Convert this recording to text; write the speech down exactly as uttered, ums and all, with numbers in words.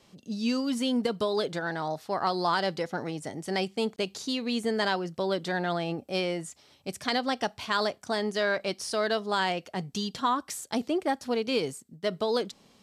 using the bullet journal for a lot of different reasons. And I think the key reason that I was bullet journaling is it's kind of like a palate cleanser. It's sort of like a detox. I think that's what it is. The bullet